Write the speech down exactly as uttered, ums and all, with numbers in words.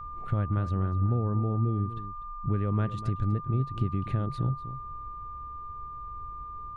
cried Mazarin, more and more moved. "Will your Majesty permit me to give you counsel?"